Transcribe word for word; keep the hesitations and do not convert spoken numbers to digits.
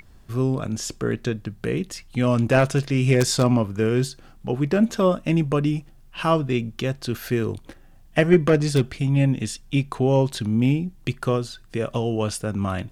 and spirited debate. You undoubtedly hear some of those, but we don't tell anybody how they get to feel. Everybody's opinion is equal to me because they're all worse than mine.